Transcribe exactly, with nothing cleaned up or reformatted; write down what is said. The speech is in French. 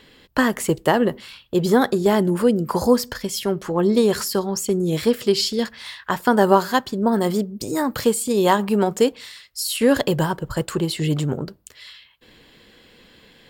pas acceptable, eh bien, il y a à nouveau une grosse pression pour lire, se renseigner, réfléchir, afin d'avoir rapidement un avis bien précis et argumenté sur eh ben, à peu près tous les sujets du monde.